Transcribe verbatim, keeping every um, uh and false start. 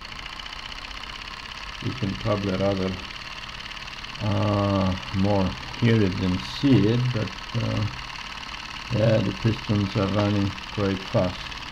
We can probably rather uh, more hear it than see it, but uh, yeah, the pistons are running quite fast.